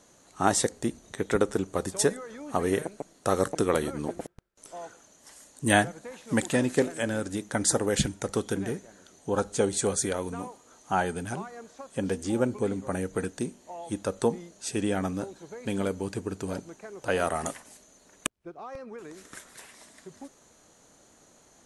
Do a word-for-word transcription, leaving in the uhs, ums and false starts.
ആ ശക്തി കെട്ടിടത്തിൽ പതിച്ച് അവയെ തകർത്തു കളയുന്നു. ഞാൻ മെക്കാനിക്കൽ എനർജി കൺസർവേഷൻ തത്വത്തിൻ്റെ ഉറച്ച വിശ്വാസിയാകുന്നു. ആയതിനാൽ എൻ്റെ ജീവൻ പോലും പണയപ്പെടുത്തി ഈ തത്വം ശരിയാണെന്ന് നിങ്ങളെ ബോധ്യപ്പെടുത്തുവാൻ തയ്യാറാണ്.